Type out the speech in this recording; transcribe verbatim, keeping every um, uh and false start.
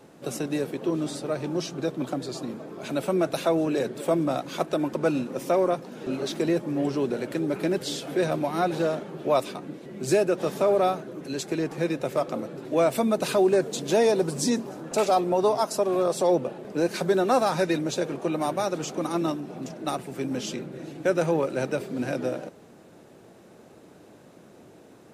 التسديدية في تونس راهي مش بدأت من خمس سنين. احنا فما تحولات، فما حتى من قبل الثورة الإشكاليات موجودة، لكن ما كانتش فيها معالجة واضحة. زادت الثورة الإشكاليات هذه تفاقمت، وفما تحولات جاية اللي بتزيد تجعل الموضوع أكثر صعوبة. لذلك حبينا نضع هذه المشاكل كلها مع بعض باش يكون عندنا نعرفوا في المشي. هذا هو الهدف من هذا.